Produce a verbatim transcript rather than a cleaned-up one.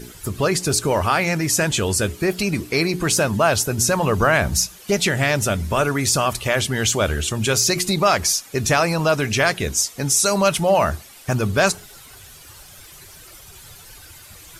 the place to score high-end essentials at fifty to eighty percent less than similar brands. Get your hands on buttery soft cashmere sweaters from just sixty bucks, Italian leather jackets, and so much more. And the best